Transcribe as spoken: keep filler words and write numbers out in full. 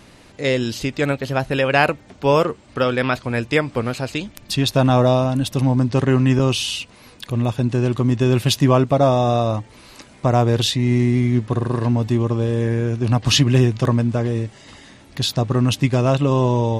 el sitio en el que se va a celebrar por problemas con el tiempo, ¿no es así? Sí, están ahora en estos momentos reunidos con la gente del comité del festival para, para ver si por motivos de, de una posible tormenta que, que está pronosticada lo,